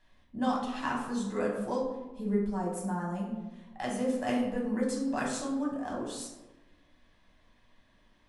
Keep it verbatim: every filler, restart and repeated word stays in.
"Not half as dreadful," he replied, smiling, "as if they had been written by someone else."